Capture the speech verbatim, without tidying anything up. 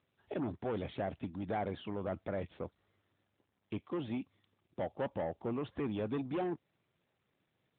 e non puoi lasciarti guidare solo dal prezzo. E così, poco a poco, l'Osteria del Bianco